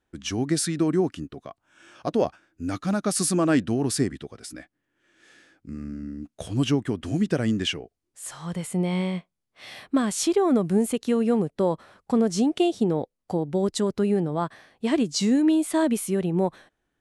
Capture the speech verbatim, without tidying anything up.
上下水道料金とか、あとはなかなか進まない道路整備とかですね。うーん、この状況どう見たらいいんでしょう。そうですね。まあ資料の分析を読むと、この人件費のこう膨張というのはやはり住民サービスよりも